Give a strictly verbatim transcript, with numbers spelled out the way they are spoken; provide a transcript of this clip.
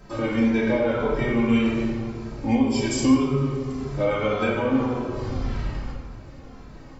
Pe vindecarea copilului mut și surd, care avea demon,